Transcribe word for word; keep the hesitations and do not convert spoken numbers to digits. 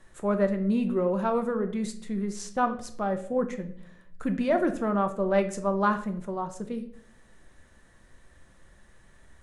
for that a negro, however reduced to his stumps by fortune, could be ever thrown off the legs of a laughing philosophy.